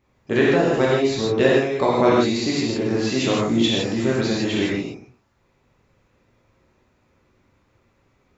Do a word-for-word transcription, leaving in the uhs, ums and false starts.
The data findings will then compile the state independent stage of each and different percentage rating.